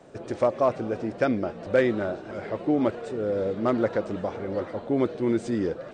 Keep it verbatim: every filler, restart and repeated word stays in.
الاتفاقات التي تمت بين حكومة مملكة البحرين والحكومة التونسية